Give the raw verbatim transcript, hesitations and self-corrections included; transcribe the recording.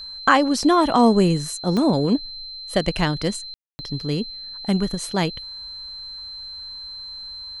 "I was not always alone," said the Countess, hesitantly, and with a slight